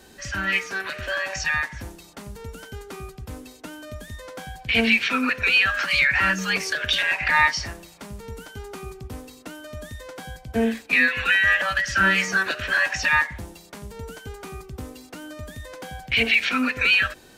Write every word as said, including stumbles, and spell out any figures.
Size on a flexer. If you fuck with me, I'll play your ass like some checkers. You're wearing all the size on a flexer. If you fuck with me, I'll